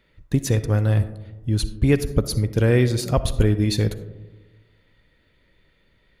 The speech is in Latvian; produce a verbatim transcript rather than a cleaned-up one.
Ticiet vai nē, jūs piecpadsmit reizes apspriedīsiet